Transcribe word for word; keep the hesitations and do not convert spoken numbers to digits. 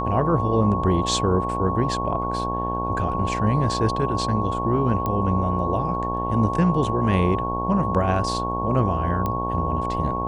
An auger hole in the breech served for a grease box. A cotton string assisted a single screw in holding on the lock, and the thimbles were made, one of brass, one of iron, and one of tin.